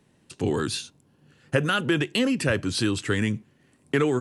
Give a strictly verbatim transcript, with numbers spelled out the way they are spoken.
Force had not been to any type of SEALs training in over